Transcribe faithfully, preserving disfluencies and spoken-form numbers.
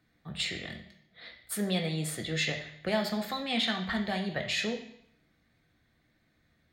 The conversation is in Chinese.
取人。字面的意思就是不要从封面上判断一本书。